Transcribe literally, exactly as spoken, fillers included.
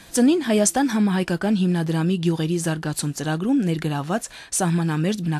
Ծնին Հայաստան համահայկական հիմնադրամի գյուղերի զարգացում ծրագրում ներգրավված սահմանամերձ